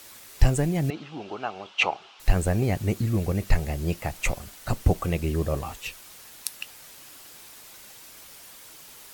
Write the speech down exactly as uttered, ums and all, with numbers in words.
Tanzania ne iluongo nang'o chon? Tanzania ne iluongo ni Tanganyika chon kapok ne giyudo loch.